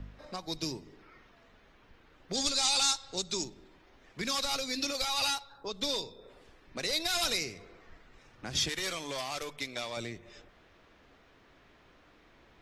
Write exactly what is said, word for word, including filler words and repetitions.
నాకు వద్దు. భూములు కావాలా? వద్దు. వినోదాలు విందులు కావాలా? వద్దు. మరి ఏం కావాలి? నా శరీరంలో ఆరోగ్యం కావాలి,